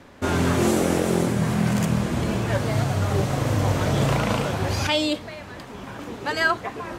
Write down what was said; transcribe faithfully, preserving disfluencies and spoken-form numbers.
ให้มาเร็ว